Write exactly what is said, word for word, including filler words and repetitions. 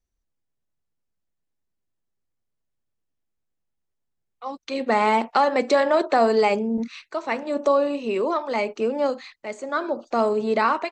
Ok bà ơi, mà chơi nối từ là có phải như tôi hiểu không, là kiểu như bà sẽ nói một từ gì đó bắt